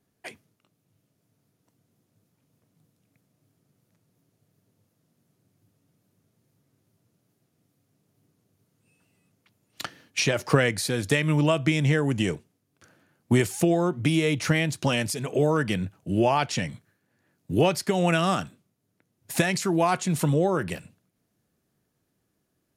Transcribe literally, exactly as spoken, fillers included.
Chef Craig says, Damon, we love being here with you. We have four B A transplants in Oregon watching. What's going on? Thanks for watching from Oregon.